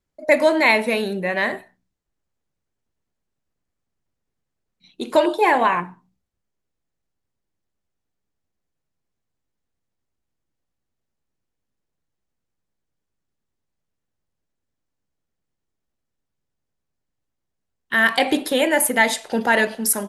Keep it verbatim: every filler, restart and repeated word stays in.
Pegou neve ainda, né? E como que é lá? Ah, é pequena a cidade, tipo, comparando com São